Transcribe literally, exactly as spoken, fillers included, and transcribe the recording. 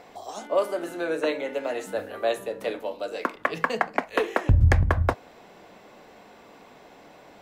Olsun da bizim eve zengin de ben istemiyorum. Ben istedim telefonuma zengin.